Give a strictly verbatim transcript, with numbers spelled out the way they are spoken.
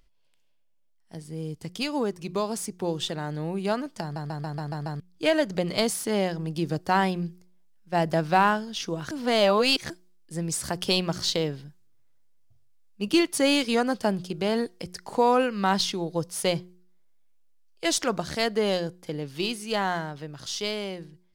אז תכירו את גיבור הסיפור שלנו, יונתן. ילד בן עשר מגבעתיים, והדבר שהוא הכי ואוהב זה משחקי מחשב. מגיל צעיר יונתן קיבל את כל מה שהוא רוצה. יש לו בחדר טלוויזיה ומחשב,